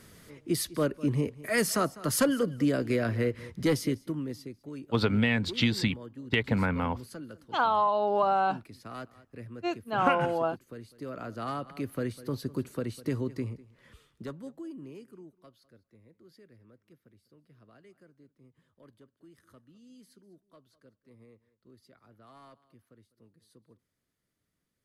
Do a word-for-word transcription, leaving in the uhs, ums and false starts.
इस पर इन्हें ऐसा तसल्लुत दिया गया है जैसे तुम में से कोई was a man's juicy dick in my mouth. No. उनके साथ रहमत के कुछ फरिश्ते और अजाब के फरिश्तों से कुछ फरिश्ते होते हैं। जब वो कोई नेक रूह कब्ज करते हैं तो उसे रहमत के फरिश्तों के हवाले कर देते हैं, और जब कोई खबीस रूह कब्ज करते हैं तो इसे अजाब के फरिश्तों के सुपुर्द